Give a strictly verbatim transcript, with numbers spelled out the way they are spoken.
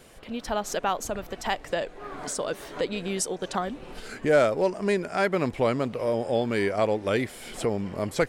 Can you tell us about some of the tech that sort of that you use all the time? Yeah, well, I mean, I've been in employment all, all my adult life, so I'm, I'm